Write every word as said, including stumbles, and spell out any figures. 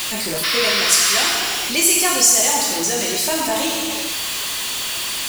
Donc, problématique-là, les écarts de salaire entre les hommes et les femmes varient